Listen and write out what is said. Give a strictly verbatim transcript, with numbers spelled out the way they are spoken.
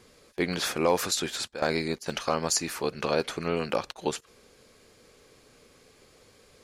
Wegen des Verlaufes durch das bergige Zentralmassiv wurden drei Tunnel und acht Großbrücken